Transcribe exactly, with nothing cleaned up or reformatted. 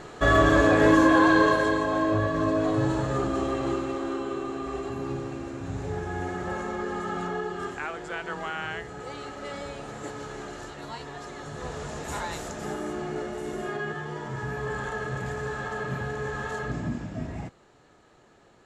Alexander Wang.